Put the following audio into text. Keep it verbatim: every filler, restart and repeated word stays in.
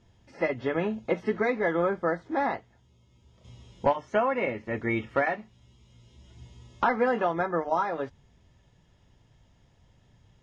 said Jimmy. It's the graveyard where we first met. Well, so it is, agreed Fred. I really don't remember why it was